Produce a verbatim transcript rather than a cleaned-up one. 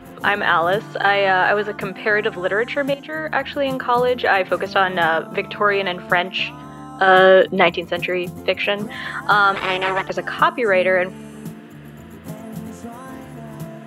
I'm Alice. I, uh, I was a comparative literature major, actually, in college. I focused on uh, Victorian and French uh, nineteenth century fiction. Um, and I worked as a copywriter and